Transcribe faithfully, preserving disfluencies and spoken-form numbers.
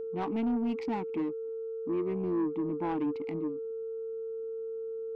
Not many weeks after, we removed and the body to Endu.